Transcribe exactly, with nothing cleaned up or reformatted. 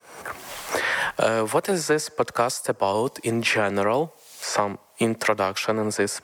Uh, what is this podcast about in general? Some introduction in this